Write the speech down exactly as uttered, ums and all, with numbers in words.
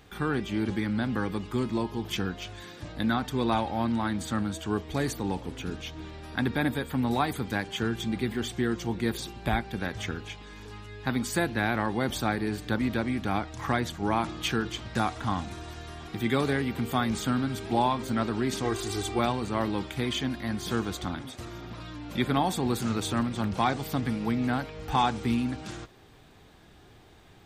encourage you to be a member of a good local church and not to allow online sermons to replace the local church, and to benefit from the life of that church and to give your spiritual gifts back to that church. Having said that, our website is w w w dot christ rock church dot com. If you go there, you can find sermons, blogs, and other resources, as well as our location and service times. You can also listen to the sermons on Bible Thumping Wingnut, Podbean,